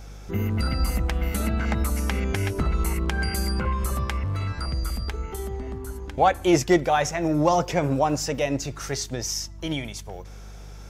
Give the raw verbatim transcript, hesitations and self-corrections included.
What is good, guys, and welcome once again to Christmas in Unisport.